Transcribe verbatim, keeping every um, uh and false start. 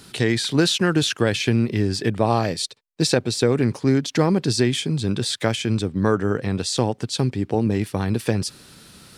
case, listener discretion is advised. This episode includes dramatizations and discussions of murder and assault that some people may find offensive.